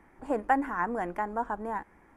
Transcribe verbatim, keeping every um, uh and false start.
เห็นปัญหาเหมือนกันป่ะครับเนี่ย